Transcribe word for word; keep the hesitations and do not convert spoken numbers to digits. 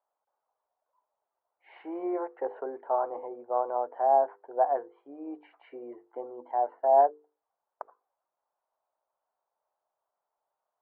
شیر که سلطان حیوانات است و از هیچ چیز نمی ترسد،